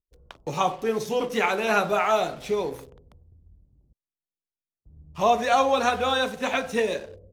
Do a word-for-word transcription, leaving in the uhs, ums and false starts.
وحاطين صورتي عليها بعد. شوف هذه أول هدايا فتحتها.